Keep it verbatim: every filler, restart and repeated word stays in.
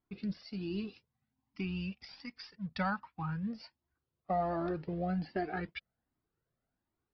you can see the six dark ones are the ones that I